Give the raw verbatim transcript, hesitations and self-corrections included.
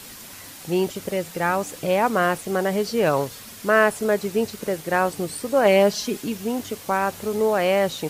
vinte e três graus é a máxima na região. Máxima de vinte e três graus no sudoeste e vinte e quatro no oeste,